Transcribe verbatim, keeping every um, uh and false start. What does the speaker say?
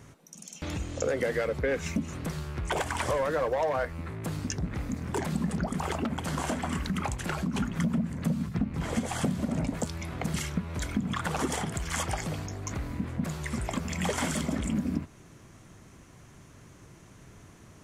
I think I got a fish. Oh, I got a walleye.